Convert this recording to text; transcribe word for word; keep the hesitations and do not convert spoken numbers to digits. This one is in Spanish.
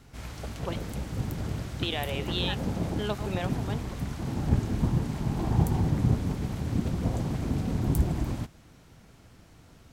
pues tiraré bien los primeros momentos.